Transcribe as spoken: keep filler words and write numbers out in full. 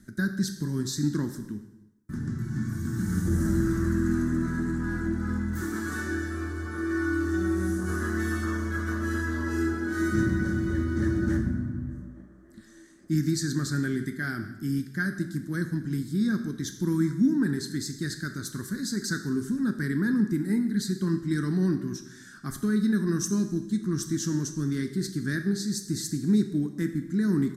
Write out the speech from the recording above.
κατά της πρώην συντρόφου του. Οι ειδήσεις μας αναλυτικά. Οι κάτοικοι που έχουν πληγεί από τις προηγούμενες φυσικές καταστροφές εξακολουθούν να περιμένουν την έγκριση των πληρωμών τους. Αυτό έγινε γνωστό από κύκλους της Ομοσπονδιακής Κυβέρνησης τη στιγμή που επιπλέον